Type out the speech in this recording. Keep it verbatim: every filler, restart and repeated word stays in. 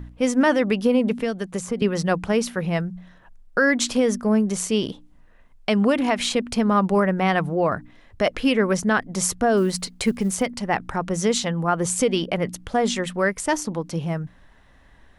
His mother, beginning to feel that the city was no place for him, urged his going to sea, and would have shipped him on board a man of war, but Peter was not disposed to consent to that proposition while the city and its pleasures were accessible to him.